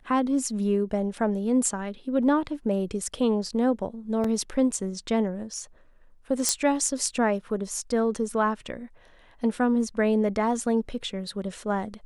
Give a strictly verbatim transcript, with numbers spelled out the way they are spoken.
Had his view been from the inside, he would not have made his kings noble, nor his princes generous, for the stress of strife would have stilled his laughter, and from his brain the dazzling pictures would have fled.